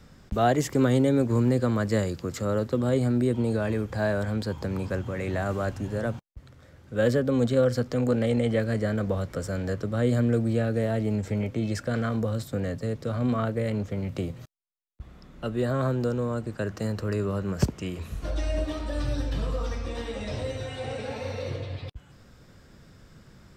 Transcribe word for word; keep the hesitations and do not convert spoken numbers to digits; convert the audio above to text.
बारिश के महीने में घूमने का मज़ा ही कुछ और। तो भाई हम भी अपनी गाड़ी उठाए और हम सत्यम निकल पड़े इलाहाबाद की तरफ। वैसे तो मुझे और सत्यम को नई नई जगह जाना बहुत पसंद है। तो भाई हम लोग भी आ गए आज इन्फिनिटी, जिसका नाम बहुत सुने थे, तो हम आ गए इन्फिनिटी। अब यहाँ हम दोनों आके करते हैं थोड़ी बहुत मस्ती।